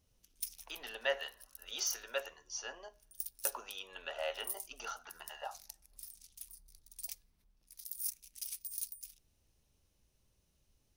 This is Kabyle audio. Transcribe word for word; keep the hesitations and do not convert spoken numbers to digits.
inelmaden d yiselmaden-nsen akked yinemhalen i ixeddmen da.